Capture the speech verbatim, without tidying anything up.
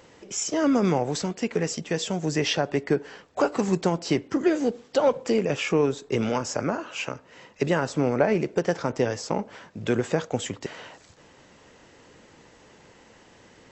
Si à un moment, vous sentez que la situation vous échappe et que, quoi que vous tentiez, plus vous tentez la chose et moins ça marche, eh bien à ce moment-là, il est peut-être intéressant de le faire consulter.